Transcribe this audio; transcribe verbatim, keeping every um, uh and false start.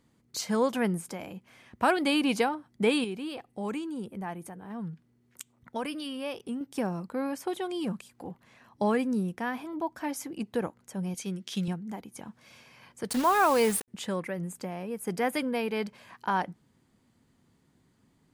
Children's Day. 바로 내일이죠. 내일이 어린이날이잖아요. 어린이의 인격을 소중히 여기고 어린이가 행복할 수 있도록 정해진 기념날이죠. So tomorrow is Children's Day. It's a designated uh,